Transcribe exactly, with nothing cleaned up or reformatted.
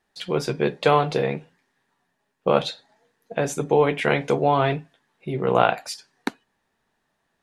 It was a bit daunting, but, as the boy drank the wine, he relaxed.